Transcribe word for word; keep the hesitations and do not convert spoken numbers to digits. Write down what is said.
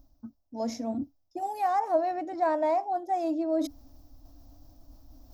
Washroom. क्यों यार, हमें भी तो जाना है, कौन सा एक ही वॉशरूम।